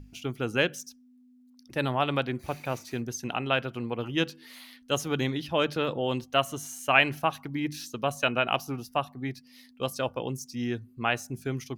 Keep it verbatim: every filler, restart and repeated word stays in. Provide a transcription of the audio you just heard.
Stümpfler selbst, der normal immer den Podcast hier ein bisschen anleitet und moderiert. Das übernehme ich heute und das ist sein Fachgebiet. Sebastian, dein absolutes Fachgebiet. Du hast ja auch bei uns die meisten Filmstrukturen